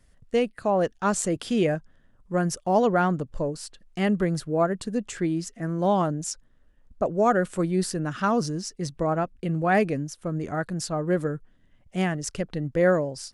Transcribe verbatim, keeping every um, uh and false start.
They call it acequia, runs all around the post and brings water to the trees and lawns. But water for use in the houses is brought up in wagons from the Arkansas River and is kept in barrels.